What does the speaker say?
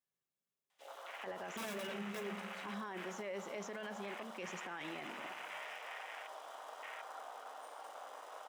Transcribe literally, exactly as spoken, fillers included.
a la casa. Ajá, entonces eso era una señal como que se estaba yendo.